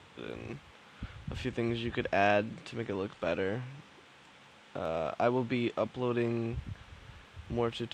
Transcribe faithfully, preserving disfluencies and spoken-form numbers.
and a few things you could add to make it look better. Uh, I will be uploading more tutorials